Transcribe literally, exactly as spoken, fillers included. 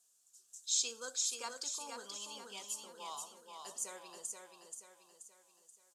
She looked skeptical when leaning against the wall, observing the